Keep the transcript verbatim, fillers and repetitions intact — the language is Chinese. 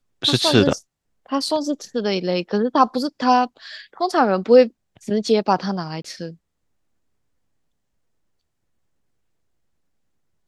它算是是吃的。它算是吃的一类，可是它不是它，通常人不会直接把它拿来吃。